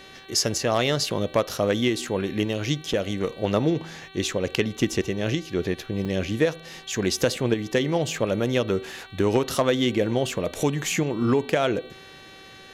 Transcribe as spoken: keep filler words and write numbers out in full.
Et ça ne sert à rien si on n'a pas travaillé sur l'énergie qui arrive en amont et sur la qualité de cette énergie qui doit être une énergie verte, sur les stations d'avitaillement, sur la manière de, de retravailler également sur la production locale.